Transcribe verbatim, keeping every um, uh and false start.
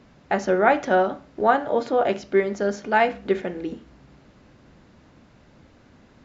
As a writer, one also experiences life differently.